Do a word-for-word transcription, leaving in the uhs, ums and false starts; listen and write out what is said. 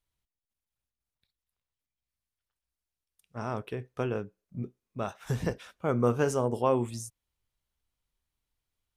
Ah, ok. Pas le... m- Bah, pas un mauvais endroit où visiter.